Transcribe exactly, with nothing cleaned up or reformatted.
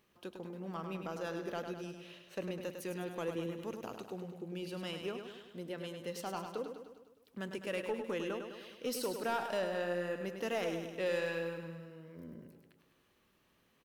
come un umami in base al grado di fermentazione al quale viene portato, comunque un miso medio, mediamente salato, mantecherei con quello e sopra eh, metterei eh,